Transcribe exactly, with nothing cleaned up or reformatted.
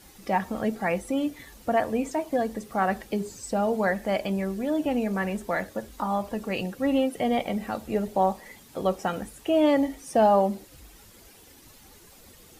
definitely pricey, but at least I feel like this product is so worth it, and you're really getting your money's worth with all of the great ingredients in it and how beautiful it looks on the skin. So